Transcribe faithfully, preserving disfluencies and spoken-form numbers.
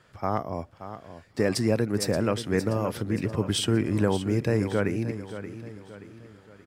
par, og det er altid jer, der inviterer alle os venner og familie på besøg. I laver middag, I gør det ene.